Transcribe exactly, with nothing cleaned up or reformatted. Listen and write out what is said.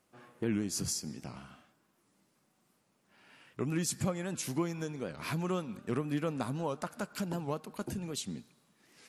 열려 있었습니다. 여러분들, 이 지팡이는 죽어 있는 거예요. 아무런, 여러분들 이런 나무와 딱딱한 나무와 똑같은 것입니다.